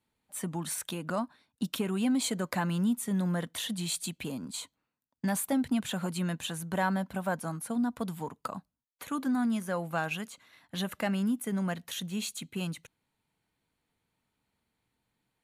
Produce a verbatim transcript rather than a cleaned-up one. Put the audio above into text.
Cybulskiego i kierujemy się do kamienicy numer trzydzieści pięć. Następnie przechodzimy przez bramę prowadzącą na podwórko. Trudno nie zauważyć, że w kamienicy numer trzydzieści pięć